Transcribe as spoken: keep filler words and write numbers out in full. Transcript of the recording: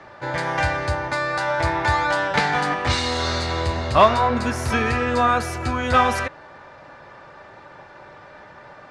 On wysyła swój los.